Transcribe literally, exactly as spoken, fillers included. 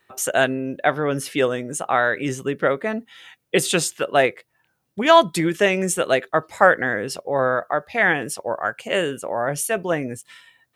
and everyone's feelings are easily broken. It's just that like we all do things that like our partners or our parents or our kids or our siblings